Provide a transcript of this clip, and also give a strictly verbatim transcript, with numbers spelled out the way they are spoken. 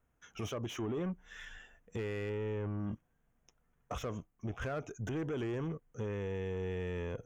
שלושה בישולים. עכשיו, מבחינת דריבלים,